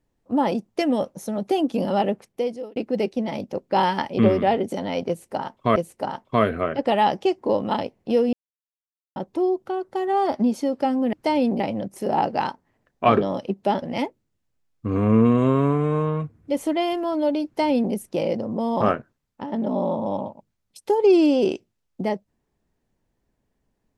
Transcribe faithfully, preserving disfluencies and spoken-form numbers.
まあ行ってもその天気が悪くて上陸できないとかいろいろあうん。るじゃないですか。はい。ですか。はいはい。だから結構まあ余裕、まあとおかかからにしゅうかんぐらい単位ぐらいのツアーがある。あの一般ね。うーん。で、それも乗りたいんですけれども、はい。あの一人だ